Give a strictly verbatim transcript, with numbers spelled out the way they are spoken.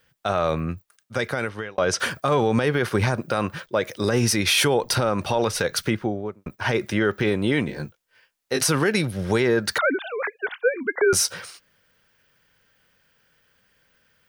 um, they kind of realize, oh, well, maybe if we hadn't done like lazy short-term politics, people wouldn't hate the European Union. It's a really weird kind of thing because